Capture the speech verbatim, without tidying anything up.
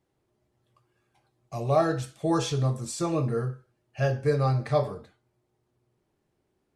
A large portion of the cylinder had been uncovered.